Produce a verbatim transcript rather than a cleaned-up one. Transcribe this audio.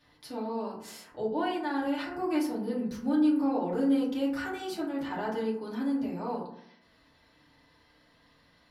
저 어버이날에 한국에서는 부모님과 어른에게 카네이션을 달아드리곤 하는데요.